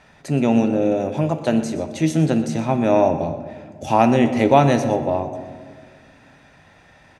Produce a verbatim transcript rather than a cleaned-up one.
같은 경우는 환갑잔치 막 칠순잔치 하면 막 관을 대관해서 막